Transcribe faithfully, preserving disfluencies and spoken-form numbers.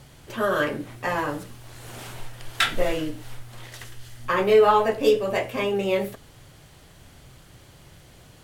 time, um, the I knew all the people that came in